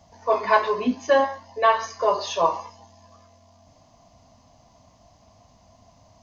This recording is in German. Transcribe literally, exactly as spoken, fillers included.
von Katowice nach Skozów.